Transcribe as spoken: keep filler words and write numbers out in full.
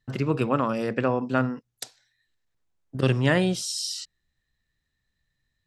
tribu que bueno, eh, pero en plan, ¿dormíais